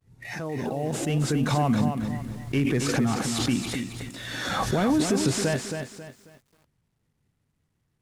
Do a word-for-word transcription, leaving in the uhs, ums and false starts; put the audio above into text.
held all things in common, Apis cannot speak. Why was this a set?